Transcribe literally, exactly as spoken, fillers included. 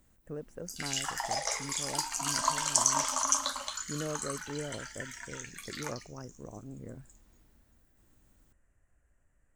Calypso smiles at us and caressing her hand. You know a great deal, said Sue, but you are quite wrong here.